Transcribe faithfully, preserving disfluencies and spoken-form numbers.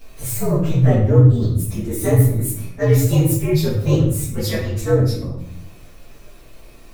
The soul can by no means, through the senses, understand spiritual things which are intelligible.